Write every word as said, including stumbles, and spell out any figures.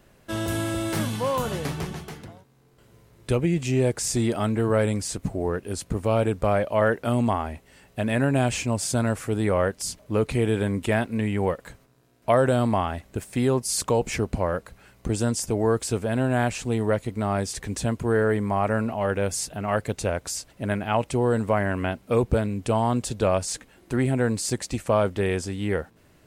W G X C underwriting support is provided by Art Omai, an international center for the arts located in Ghent, New York. Art Omai, the Fields Sculpture Park, presents the works of internationally recognized contemporary modern artists and architects in an outdoor environment open dawn to dusk three hundred sixty-five days a year.